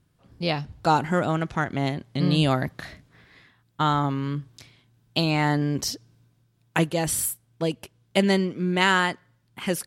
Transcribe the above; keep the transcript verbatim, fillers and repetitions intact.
Yeah. Got her own apartment in mm. New York. Um, and I guess like, and then Matt has